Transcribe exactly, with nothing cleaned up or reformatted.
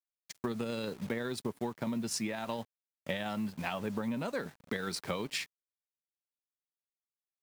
for the Bears before coming to Seattle, and now they bring another Bears coach.